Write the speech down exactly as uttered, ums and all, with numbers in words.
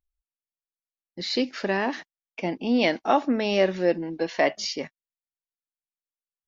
De sykfraach kin ien of mear wurden befetsje.